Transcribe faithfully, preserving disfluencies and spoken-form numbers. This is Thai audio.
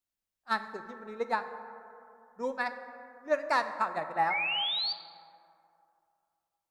อ่านสื่อพิมพ์วันนี้หรือยังรู้ไหมเรื่องการข่าวใหญ่ไปแล้ว